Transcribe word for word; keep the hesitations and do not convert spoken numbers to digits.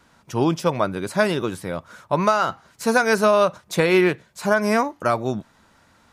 좋은 추억 만들게 사연 읽어주세요. 엄마, 세상에서 제일 사랑해요? 라고